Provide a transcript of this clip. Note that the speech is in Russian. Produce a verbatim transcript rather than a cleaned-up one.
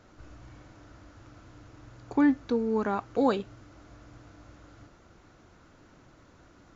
культура ой